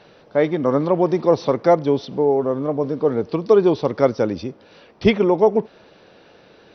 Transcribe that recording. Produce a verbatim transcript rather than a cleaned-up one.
कहीं नरेंद्र मोदी सरकार जो नरेंद्र मोदी नेतृत्व में जो सरकार चली ठीक लोक को